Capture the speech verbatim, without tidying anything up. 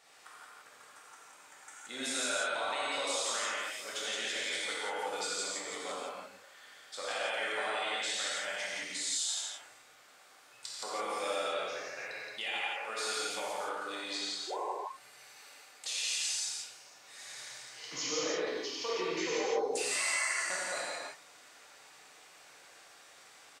Use the body plus strength, which I just make a quick roll for this as some people's weapon. So add your body and strength attributes for both uh yeah, versus Involver, please. That's right, it's fucking troll.